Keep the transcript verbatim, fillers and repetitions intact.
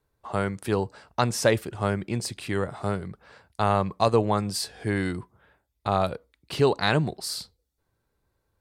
home, feel unsafe at home, insecure at home. Um, are the ones who uh, kill animals.